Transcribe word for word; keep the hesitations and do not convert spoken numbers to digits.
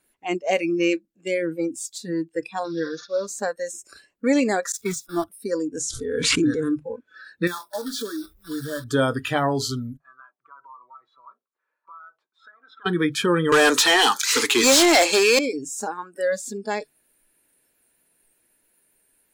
and adding their, their events to the calendar as well. So there's really no excuse for not feeling the spirit in yeah. Devonport. Now, obviously, we've had uh, the carols and, and that go by the wayside, but Santa's going to be touring around town for the kids. Yeah, he is. Um, there are some dates.